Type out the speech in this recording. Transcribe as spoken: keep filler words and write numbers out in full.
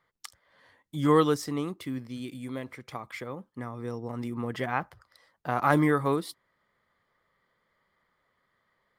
You're listening to the You Mentor Talk Show, now available on the Umoja app. Uh, I'm your host,